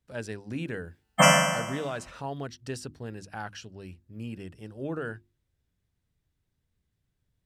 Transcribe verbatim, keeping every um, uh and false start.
as a leader, I realize how much discipline is actually needed in order